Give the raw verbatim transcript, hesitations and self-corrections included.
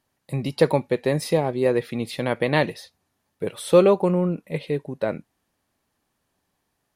En dicha competencia había definición a penales, pero solo con un ejecutante.